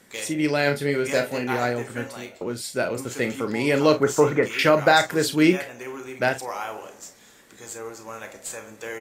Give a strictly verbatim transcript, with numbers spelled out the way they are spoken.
Okay. CeeDee Lamb to me was definitely the eye opener. Like, that was that was the thing for me. And look, we're supposed to get Chubb back this week. And they were leaving That's before I was because there was one like at seven thirty.